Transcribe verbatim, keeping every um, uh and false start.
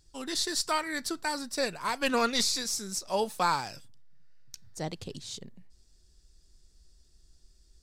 Oh, this shit started in two thousand ten. I've been on this shit since oh five. Dedication.